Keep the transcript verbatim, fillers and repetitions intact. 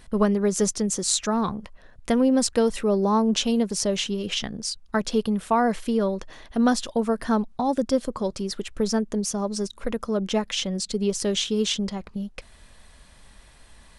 But when the resistance is strong, then we must go through a long chain of associations, are taken far afield, and must overcome all the difficulties which present themselves as critical objections to the association technique.